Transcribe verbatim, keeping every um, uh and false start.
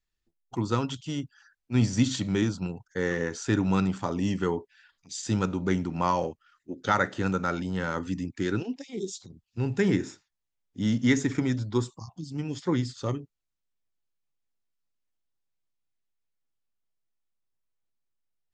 conclusão de que não existe mesmo é, ser humano infalível, acima do bem e do mal, o cara que anda na linha a vida inteira. Não tem isso, cara. Não tem isso. E, e esse filme de Dos Papas me mostrou isso, sabe?